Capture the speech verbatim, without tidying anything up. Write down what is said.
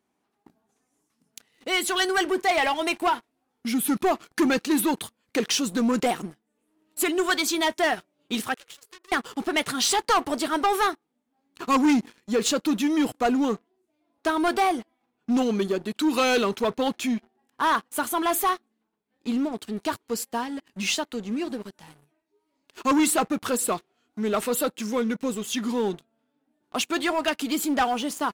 Et sur les nouvelles bouteilles, alors on met quoi? Je sais pas, que mettent les autres? Quelque chose de moderne. C'est le nouveau dessinateur. Il fera quelque chose de bien. On peut mettre un château pour dire un bon vin. Ah oui, il y a le château du Mur, pas loin. T'as un modèle? Non, mais il y a des tourelles, un toit pentu. Ah, ça ressemble à ça? Il montre une carte postale du château du Mur de Bretagne. Ah oui, c'est à peu près ça. Mais la façade, tu vois, elle n'est pas aussi grande. Oh, je peux dire au gars qui dessine d'arranger ça.